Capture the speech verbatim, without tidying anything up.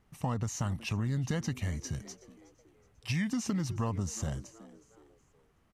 find a sanctuary and dedicate it. Judas and his brothers said,